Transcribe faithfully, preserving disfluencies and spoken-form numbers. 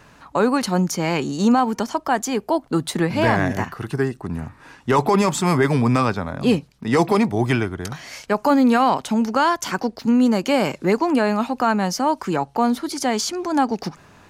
얼굴 전체 이마부터 턱까지 꼭 노출을 해야 네, 합니다. 그렇게 돼 있군요. 여권이 없으면 외국 못 나가잖아요. 예. 여권이 뭐길래 그래요? 여권은요, 정부가 자국 국민에게 외국 여행을 허가하면서 그 여권 소지자의 신분하고 국